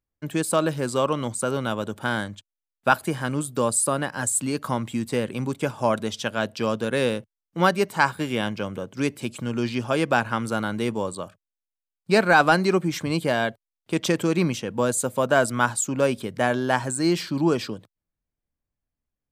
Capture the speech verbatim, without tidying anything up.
توی سال هزار و نهصد و نود و پنج وقتی هنوز داستان اصلی کامپیوتر این بود که هاردش چقدر جا داره، اومد یه تحقیقی انجام داد روی تکنولوژی‌های برهم زننده بازار. یه روندی رو پیش بینی کرد که چطوری میشه با استفاده از محصولایی که در لحظه شروعشون